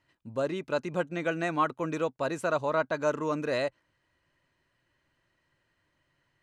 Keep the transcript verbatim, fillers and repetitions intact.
ಬರೀ ಪ್ರತಿಭಟ್ನೆಗಳ್ನೇ ಮಾಡ್ಕೊಂಡಿರೋ ಪರಿಸರ ಹೋರಾಟಗಾರ್ರು ಅಂದ್ರೆ